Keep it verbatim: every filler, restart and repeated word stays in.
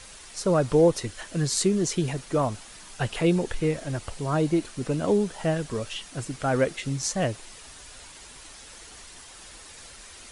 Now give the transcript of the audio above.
So I bought it, and as soon as he had gone, I came up here and applied it with an old hairbrush as the directions said.